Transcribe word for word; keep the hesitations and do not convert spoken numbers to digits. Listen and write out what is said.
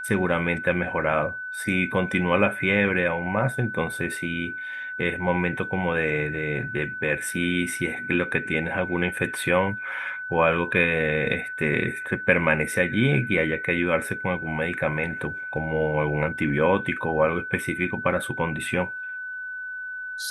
seguramente ha mejorado. Si continúa la fiebre aún más, entonces sí es momento como de, de, de ver si, si es que lo que tienes alguna infección o algo que este, este permanece allí y haya que ayudarse con algún medicamento, como algún antibiótico o algo específico para su condición.